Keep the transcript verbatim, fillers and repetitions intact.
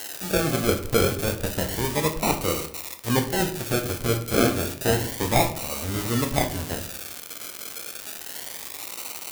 And the first to take the first person for that time is in the pattern test.